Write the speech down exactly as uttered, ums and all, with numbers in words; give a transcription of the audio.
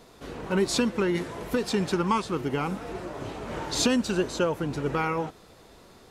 and it simply fits into the muzzle of the gun, centres itself into the barrel,